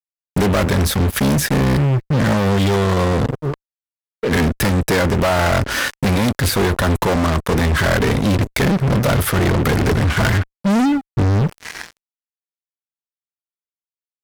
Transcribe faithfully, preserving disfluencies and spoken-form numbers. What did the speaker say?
debatten som finns. Och jag tänkte att det var en enkel så jag kan komma på den här yrket och därför jag väljer den här. Mm. Mm.